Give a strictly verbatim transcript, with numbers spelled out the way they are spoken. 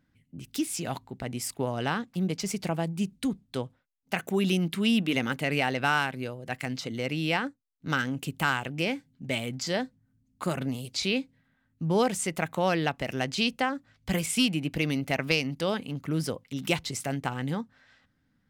Di chi si occupa di scuola invece si trova di tutto, tra cui l'intuibile materiale vario da cancelleria, ma anche targhe, badge, cornici, borse tracolla per la gita, presidi di primo intervento, incluso il ghiaccio istantaneo,